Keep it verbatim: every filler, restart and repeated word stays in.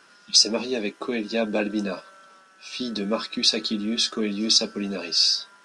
Il s'est marié avec Coelia Balbina, fille de Marcus Aquilius Coelius Apollinaris.